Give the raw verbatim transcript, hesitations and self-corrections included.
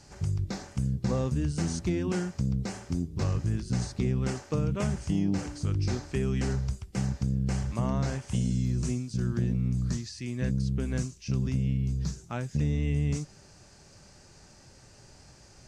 Love is a scalar, love is a scalar, but I feel like such a failure. My feelings are increasing exponentially, I think.